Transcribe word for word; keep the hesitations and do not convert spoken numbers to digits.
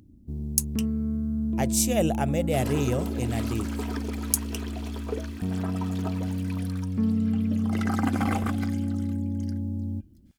Achiel amede ariyo en adek.